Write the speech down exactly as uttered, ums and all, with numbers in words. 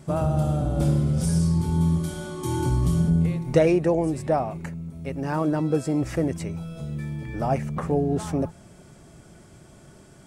Buzz. Day dawns dark. It now numbers infinity. Life crawls from the